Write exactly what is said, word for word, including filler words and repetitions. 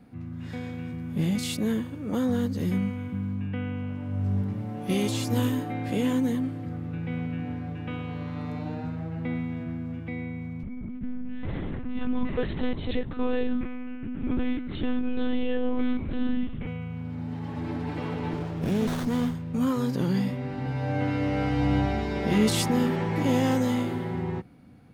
Вечно молодым, вечно пьяным. Я мог бы стать рекою, быть темной и умной. Вечно молодой, вечно пьяный.